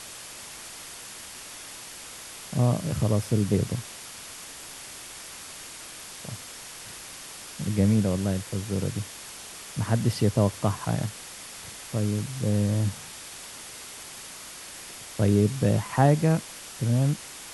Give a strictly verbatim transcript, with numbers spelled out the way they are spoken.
اه خلاص البيضة. صح. جميلة والله الفزورة دي، محدش يتوقعها يعني. طيب آه، طيب آه، حاجة، تمام،